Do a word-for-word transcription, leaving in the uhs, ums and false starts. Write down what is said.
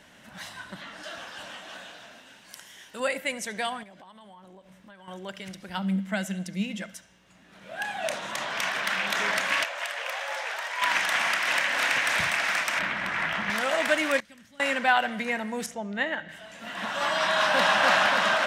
The way things are going, Obama want to look, might want to look into becoming the president of Egypt. Nobody would complain about him being a Muslim then.